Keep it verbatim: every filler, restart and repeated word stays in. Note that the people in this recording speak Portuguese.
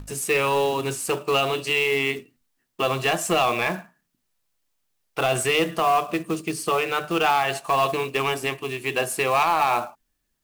nesse seu, nesse seu plano de, plano de ação, né? Trazer tópicos que soem naturais. Coloque, um- dê um exemplo de vida seu. Ah,